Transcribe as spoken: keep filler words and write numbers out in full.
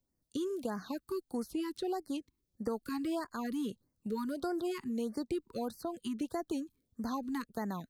ᱤᱧ ᱜᱟᱦᱟᱠ ᱠᱚ ᱠᱩᱥᱤ ᱟᱪᱚ ᱞᱟᱹᱜᱤᱫ ᱫᱳᱠᱟᱱ ᱨᱮᱭᱟᱜ ᱟᱹᱨᱤ ᱵᱚᱱᱚᱫᱚᱞ ᱨᱮᱭᱟᱜ ᱱᱮᱜᱮᱴᱤᱵᱷ ᱚᱨᱥᱚᱝ ᱤᱫᱤ ᱠᱟᱛᱮᱧ ᱵᱷᱟᱵᱽᱱᱟᱜ ᱠᱟᱱᱟ ᱾